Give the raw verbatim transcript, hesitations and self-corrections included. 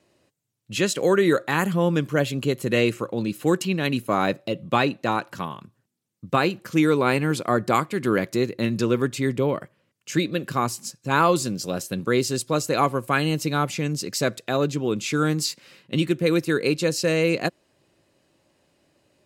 Just order your at-home impression kit today for only fourteen ninety-five at Byte dot com. Byte clear liners are doctor-directed and delivered to your door. Treatment costs thousands less than braces, plus they offer financing options, accept eligible insurance, and you could pay with your H S A.